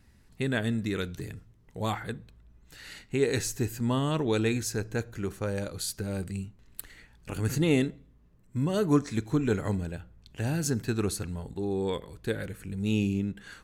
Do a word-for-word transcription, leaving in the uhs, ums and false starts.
هنا عندي ردين. واحد، هي استثمار وليس تكلفة يا أستاذي. رقم اثنين، ما قلت لكل العملاء لازم تدرس الموضوع وتعرف لمين